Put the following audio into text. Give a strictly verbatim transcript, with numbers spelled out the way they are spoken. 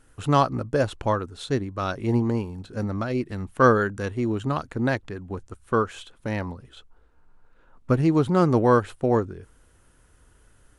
was not in the best part of the city by any means, and the mate inferred that he was not connected with the first families. But he was none the worse for this.